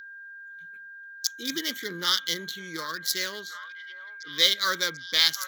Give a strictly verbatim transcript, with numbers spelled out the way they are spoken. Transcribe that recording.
Even if you're not into yard sales, they are the best